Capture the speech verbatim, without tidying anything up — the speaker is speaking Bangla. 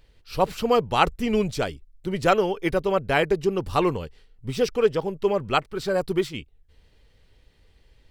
সবসময় বাড়তি নুন চাই! তুমি জানো এটা তোমার ডায়েটের জন্য ভালো নয়, বিশেষ করে যখন তোমার ব্লাডপ্রেশার এত বেশি।